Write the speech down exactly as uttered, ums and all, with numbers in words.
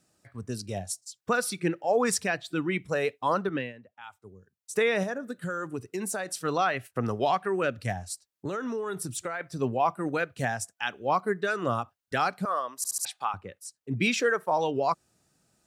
with his guests. Plus, you can always catch the replay on demand afterward. Stay ahead of the curve with Insights for Life from the Walker Webcast. Learn more and subscribe to the Walker Webcast at walker dunlop dot com slash pockets. And be sure to follow Walker